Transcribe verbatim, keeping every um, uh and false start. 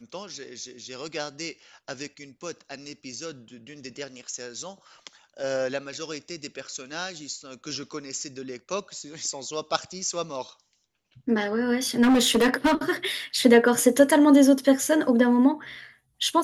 même temps, j'ai j'ai- j'ai regardé avec une pote un épisode de- d'une des dernières saisons. Euh, la majorité des personnages ils sont- que je connaissais de l'époque, ils sont soit partis, soit morts. Bah ouais, ouais. Non, mais je suis d'accord. Je suis d'accord. C'est totalement des autres personnes. Au bout d'un moment, je pense